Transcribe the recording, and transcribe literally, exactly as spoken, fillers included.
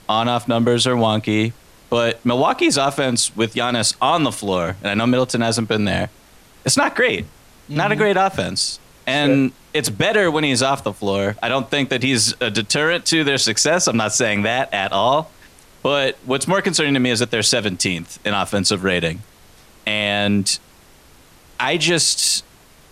On-off numbers are wonky. But Milwaukee's offense with Giannis on the floor, and I know Middleton hasn't been there, it's not great. Mm-hmm. Not a great offense. And sure. It's better when he's off the floor. I don't think that he's a deterrent to their success. I'm not saying that at all. But what's more concerning to me is that they're seventeenth in offensive rating. And I just,